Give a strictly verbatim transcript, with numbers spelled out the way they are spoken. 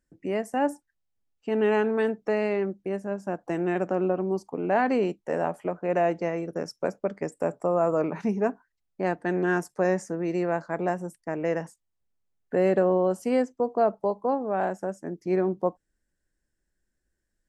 Empiezas, generalmente empiezas a tener dolor muscular y te da flojera ya ir después porque estás todo adolorido y apenas puedes subir y bajar las escaleras. Pero sí es poco a poco, vas a sentir un poco